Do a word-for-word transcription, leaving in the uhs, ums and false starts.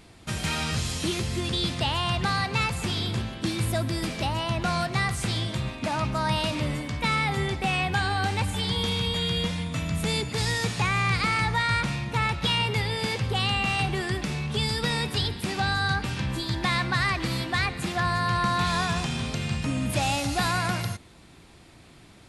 ゆっくりでもなし急ぐでもなしどこへ向かうでもなしスクーターは駆け抜ける休日を気ままに街を偶然を